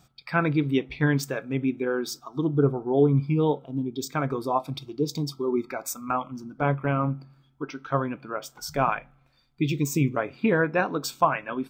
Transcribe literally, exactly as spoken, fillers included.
to kind of give the appearance that maybe there's a little bit of a rolling hill, and then it just kind of goes off into the distance where we've got some mountains in the background, which are covering up the rest of the sky. Because you can see right here, that looks fine. Now we've